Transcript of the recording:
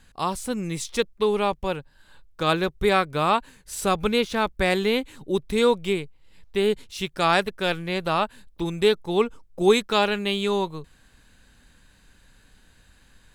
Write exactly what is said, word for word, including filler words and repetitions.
अस निश्चत तौरा पर कल्ल भ्यागा सभनें शा पैह्‌लें उत्थै होगे ते शिकायत करने दा तुं'दे कोल कोई कारण नेईं होग।